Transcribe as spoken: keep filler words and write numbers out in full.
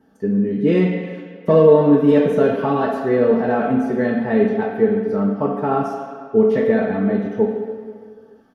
in the new year. Follow along with the episode highlights reel at our Instagram page at Field of Design Podcast, or check out our major talk